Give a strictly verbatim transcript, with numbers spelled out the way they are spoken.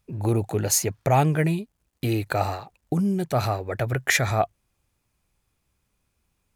गुरुकुलस्य प्राङ्गणे एकः उन्नतः वटवृक्षः